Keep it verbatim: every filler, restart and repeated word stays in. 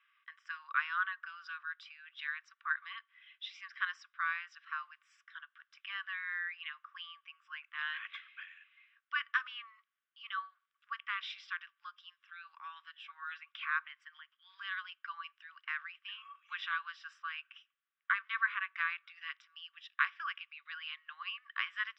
And so Ayana goes over to Jared's apartment. She seems kind of surprised of how it's kind of put together, you know, clean, things like that. But, I mean, you know, with that, she started looking through all the drawers and cabinets and, like, literally going through everything, which I was just like, I've never had a guy do that to me, which I feel like it'd be really annoying. Is that a